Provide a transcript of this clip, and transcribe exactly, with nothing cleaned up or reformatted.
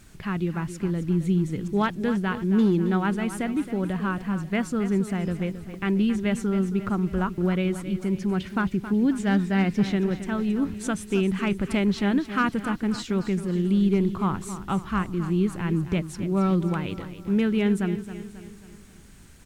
cardiovascular diseases. What does that mean? Now, as I said before, the heart has vessels inside of it, and these vessels become blocked, whether it's eating too much fatty foods, as dietitian would tell you, sustained hypertension. Heart attack and stroke is the leading cause of heart disease and deaths worldwide. Millions and